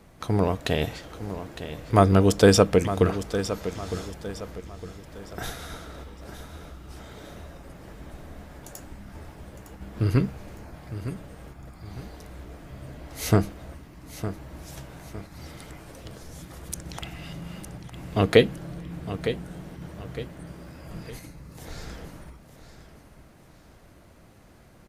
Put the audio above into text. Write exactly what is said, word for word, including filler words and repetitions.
Como lo que, como lo que más me gusta de esa película. Más me gusta de esa película. Más me gusta de esa película. Más me gusta de esa película. Uh-huh. Uh-huh. Ok, ok, ok.